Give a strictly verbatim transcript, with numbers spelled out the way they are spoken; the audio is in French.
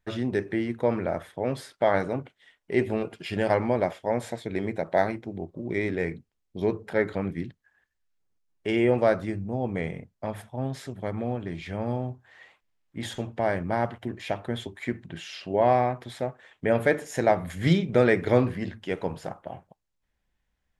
Imagine des pays comme la France, par exemple, et vont généralement la France, ça se limite à Paris pour beaucoup et les autres très grandes villes. Et on va dire non, mais en France, vraiment, les gens, ils sont pas aimables, tout- chacun s'occupe de soi, tout ça. Mais en fait, c'est la vie dans les grandes villes qui est comme ça, parfois.